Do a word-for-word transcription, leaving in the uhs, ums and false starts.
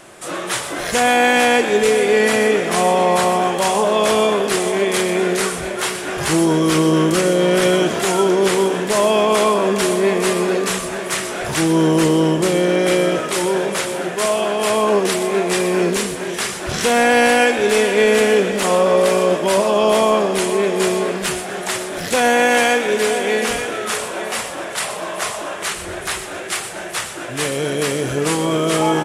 خیلی آقایی خوب خوبایی خوب خوبایی خیلی آقایی خیلی مهرون